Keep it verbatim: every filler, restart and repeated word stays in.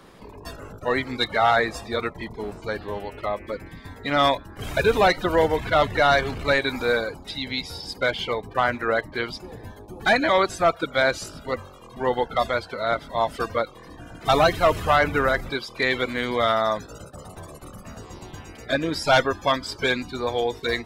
or even the guys, the other people who played RoboCop. But you know, I did like the RoboCop guy who played in the T V special Prime Directives. I know it's not the best what RoboCop has to offer, but I like how Prime Directives gave a new uh, a new cyberpunk spin to the whole thing.